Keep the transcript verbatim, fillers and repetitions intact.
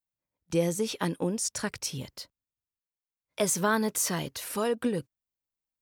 der sich an uns traktiert. Es war eine Zeit voll Glück.